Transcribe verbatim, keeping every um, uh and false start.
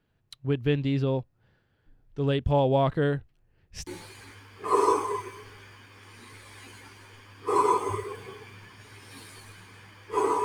with Vin Diesel, the late Paul Walker. St-